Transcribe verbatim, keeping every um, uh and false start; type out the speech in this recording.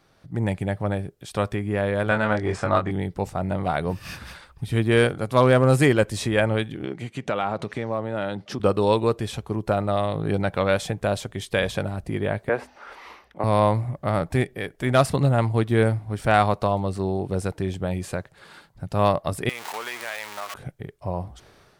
mindenkinek van egy stratégiája ellenem, egészen addig még pofán nem vágom. Úgyhogy tehát valójában az élet is ilyen, hogy kitalálhatok én valami nagyon csuda dolgot, és akkor utána jönnek a versenytársak, és teljesen átírják ezt. A, a, én azt mondanám, hogy, hogy felhatalmazó vezetésben hiszek. Tehát a, az én kollégáimnak a